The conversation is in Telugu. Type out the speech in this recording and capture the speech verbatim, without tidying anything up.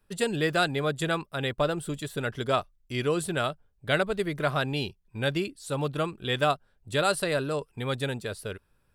విసర్జన్ లేదా నిమజ్జనం అనే పదం సూచిస్తున్నట్లుగా, ఈ రోజున గణపతి విగ్రహాన్ని నది, సముద్రం లేదా జలాశయాల్లో నిమజ్జనం చేస్తారు.